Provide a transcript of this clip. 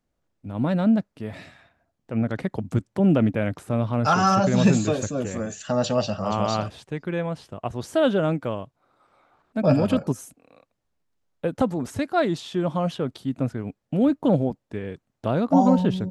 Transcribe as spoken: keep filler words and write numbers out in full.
名前なんだっけ。でもなんか結構ぶっ飛んだみたいな草の話をしてああ、くれませんでそうです、そうです、そうです、そうしたっけ。です。話しました、話しましああー、た。してくれました。あ、そしたらじゃあなんか、なんかはいはいはい。もうちょっとす、え、多分世界一周の話は聞いたんですけど、もう一個の方って大学の話でしたっ